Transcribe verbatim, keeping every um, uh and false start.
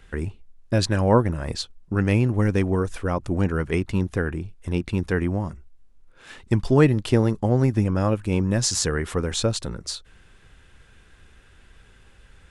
as now organized, remained where they were throughout the winter of eighteen thirty and eighteen thirty-one, employed in killing only the amount of game necessary for their sustenance.